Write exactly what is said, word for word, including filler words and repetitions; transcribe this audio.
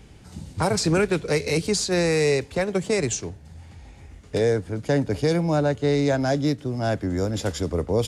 Άρα σημαίνει ότι έχεις ε, πιάνει το χέρι σου. Ε, πιάνει το χέρι μου, αλλά και η ανάγκη του να επιβιώνεις αξιοπρεπώς